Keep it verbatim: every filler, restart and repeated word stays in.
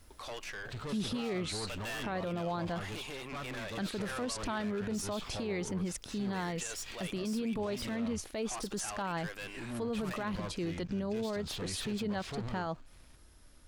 culture. He hears pride on Awanda. And for the first time, Reuben saw tears in his keen eyes as the Indian boy turned his face to the sky, full of a gratitude that no words were sweet enough to tell.